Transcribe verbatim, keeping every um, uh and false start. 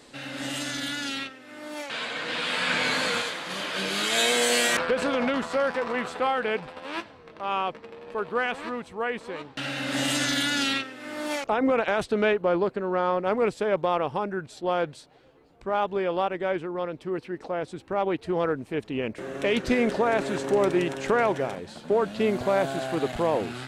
This is a new circuit we've started uh, for grassroots racing. I'm going to estimate by looking around, I'm going to say about one hundred sleds. Probably a lot of guys are running two or three classes, probably two hundred fifty entries. eighteen classes for the trail guys, fourteen classes for the pros.